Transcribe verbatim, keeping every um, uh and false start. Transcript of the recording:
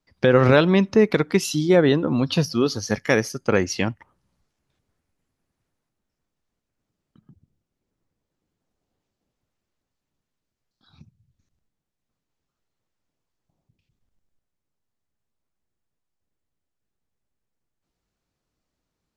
Pero realmente creo que sigue habiendo muchas dudas acerca de esta tradición.